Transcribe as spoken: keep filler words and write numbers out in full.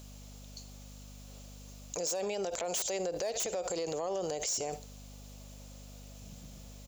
Замена кронштейна датчика коленвала Nexia.